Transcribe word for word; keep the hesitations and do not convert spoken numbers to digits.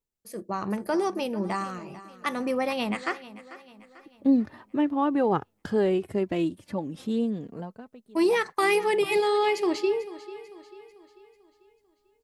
รู้สึกว่ามันก็เลือกเมนูได้อ่ะน้องบิวว่ายังไงนะคะอืมไม่เพราะว่าบิวอะเคยเคยไปฉงชิ่งแล้วก็ไปกินอาหารอุ้ยอยากไปพอดีเลยฉูชิ่ง